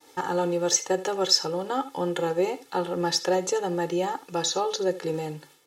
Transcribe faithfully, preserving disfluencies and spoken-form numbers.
A la Universitat de Barcelona, on rebé el mestratge de Marià Bassols de Climent.